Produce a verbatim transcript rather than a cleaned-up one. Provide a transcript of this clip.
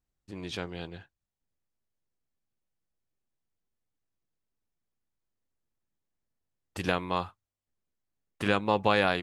dinleyeceğim yani. Dilenma. Dilenma bayağı iyi.